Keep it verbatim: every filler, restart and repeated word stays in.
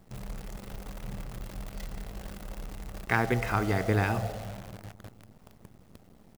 กลายเป็นข่าวใหญ่ไปแล้ว